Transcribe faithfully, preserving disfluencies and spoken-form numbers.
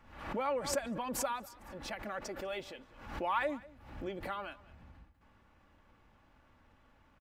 Well, we're setting bump stops and checking articulation. Why? Leave a comment.